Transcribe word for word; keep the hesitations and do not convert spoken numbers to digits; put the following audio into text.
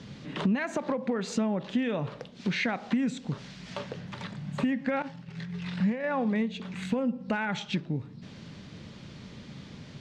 Nessa proporção aqui, ó, o chapisco fica realmente fantástico.